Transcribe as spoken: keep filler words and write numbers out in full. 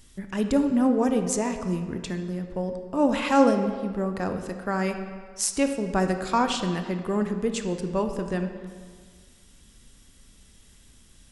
I don't know what exactly, returned Leopold. Oh, Helen, he broke out with a cry, stifled by the caution that had grown habitual to both of them.